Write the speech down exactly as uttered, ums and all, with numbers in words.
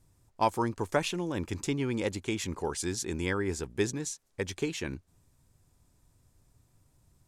offering professional and continuing education courses in the areas of business, education,